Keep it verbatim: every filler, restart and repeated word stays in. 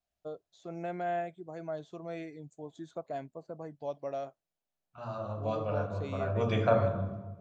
अ, सुनने में है कि भाई मैसूर में ये इंफोसिस का कैंपस है भाई, बहुत बड़ा। हाँ वो बहुत भी बड़ा है, बहुत बहुत सही बड़ा है है वो देखने देखा में। मैंने।